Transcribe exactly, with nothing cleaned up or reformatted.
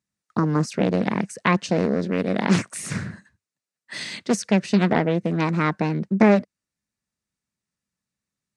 almost rated X. Actually, it was rated X. Description of everything that happened. But